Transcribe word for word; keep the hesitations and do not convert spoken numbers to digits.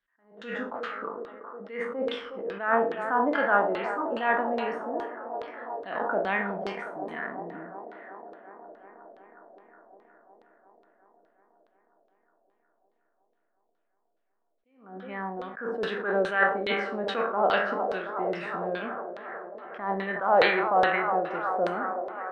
Çocuk destek ver sen ne kadar verirsen ileride meyvesini, eee, o kadar yiyeceksin yani. Değil mi? Yani kız çocukları özellikle iletişime çok daha açıktır diye düşünüyorum. Kendini daha iyi ifade ediyordur sana.